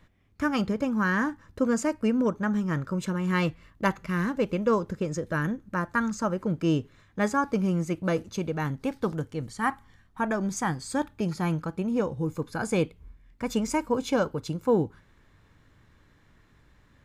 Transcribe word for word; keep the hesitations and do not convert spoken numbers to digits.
Theo ngành thuế Thanh Hóa, thu ngân sách quý một năm hai nghìn không trăm hai mươi hai đạt khá về tiến độ thực hiện dự toán và tăng so với cùng kỳ là do tình hình dịch bệnh trên địa bàn tiếp tục được kiểm soát, hoạt động sản xuất, kinh doanh có tín hiệu hồi phục rõ rệt. Các chính sách hỗ trợ của chính phủ